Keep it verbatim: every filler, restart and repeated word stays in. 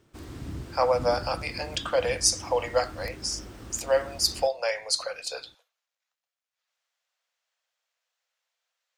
However, at the end credits of "Holy Rat Race", Throne's full name was credited.